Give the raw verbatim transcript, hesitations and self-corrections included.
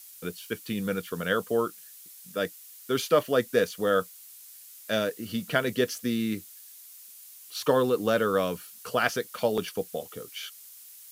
but it's fifteen minutes from an airport. Like there's stuff like this where uh, he kind of gets the scarlet letter of classic college football coach.